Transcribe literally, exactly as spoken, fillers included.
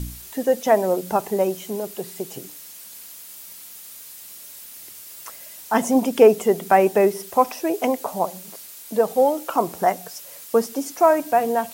to the general population of the city. As indicated by both pottery and coins, the whole complex was destroyed by natural